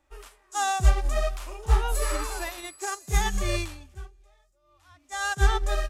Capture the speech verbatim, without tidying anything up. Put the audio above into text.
Oh, oh, say you come get me. I got up and